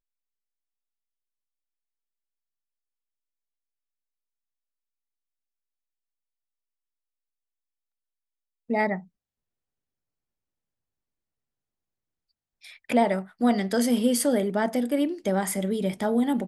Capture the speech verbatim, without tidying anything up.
Claro. Claro, bueno, entonces eso del buttercream te va a servir, está bueno